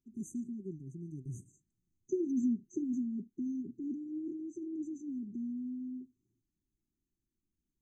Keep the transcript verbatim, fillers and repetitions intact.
que sí, como que no, ¿sí me entiendes? Sí, sí, sí, sí, sí, pero, pero no es necesidad de